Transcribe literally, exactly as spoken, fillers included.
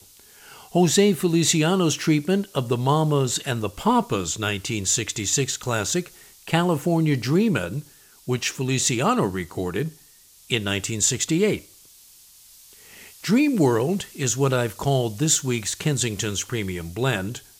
Jose Feliciano's treatment of the Mamas and the Papas nineteen sixty-six classic California Dreamin', which Feliciano recorded in nineteen sixty-eight. Dream World is what I've called this week's Kensington's Premium Blend,